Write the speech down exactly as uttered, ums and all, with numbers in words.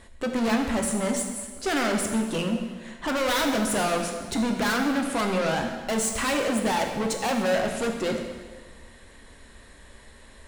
But the young pessimists, generally speaking, have allowed themselves to be bound in a formula as tight as that which ever afflicted